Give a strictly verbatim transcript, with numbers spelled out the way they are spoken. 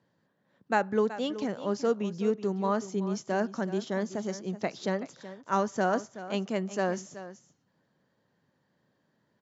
But bloating can also be due to more sinister conditions such as infections, ulcers, and cancers.